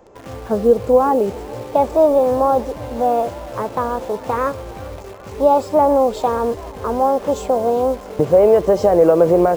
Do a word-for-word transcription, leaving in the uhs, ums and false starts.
הווירטואלית. כיף לי ללמוד באתר הכיתה. יש לנו שם המון קישורים. לפעמים יוצא שאני לא מבין מה